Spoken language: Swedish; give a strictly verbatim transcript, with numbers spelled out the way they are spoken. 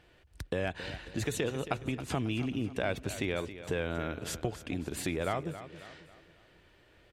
Eh, det ska sägas att min familj inte är speciellt eh, sportintresserad.